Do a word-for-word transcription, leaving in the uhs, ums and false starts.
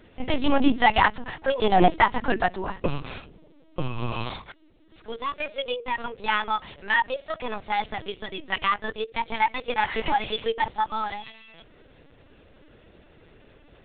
Desimodì zagato, quindi non è stata colpa tua. Scusate se vi interrompiamo, ma visto che non sei al servizio di zagato, ti piacerebbe tirarci fuori di qui per favore?